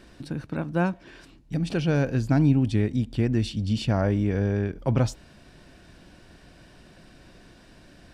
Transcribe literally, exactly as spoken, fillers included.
prawda? Ja myślę, że znani ludzie i kiedyś, i dzisiaj obraz